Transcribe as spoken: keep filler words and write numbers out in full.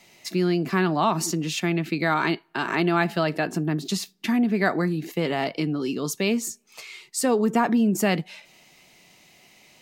feeling kind of lost and just trying to figure out, I, I know I feel like that sometimes, just trying to figure out where you fit at in the legal space. So with that being said,